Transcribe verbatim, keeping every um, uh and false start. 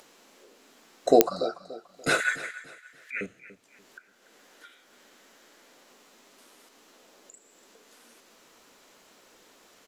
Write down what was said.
効果が。